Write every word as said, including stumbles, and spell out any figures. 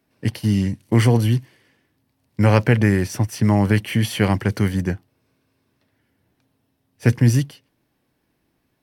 et qui, aujourd'hui, me rappelle des sentiments vécus sur un plateau vide. Cette musique,